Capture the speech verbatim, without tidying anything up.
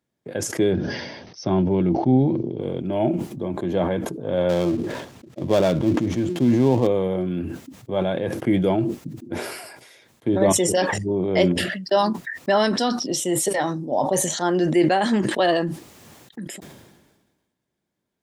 Est-ce que ça en vaut le coup? Euh, non, donc j'arrête. Euh, voilà, donc juste toujours euh, voilà, être prudent. prudent ouais, c'est ça, euh, être prudent. Mais en même temps, c'est, c'est un... bon, après, ce sera un autre débat. On pourrait...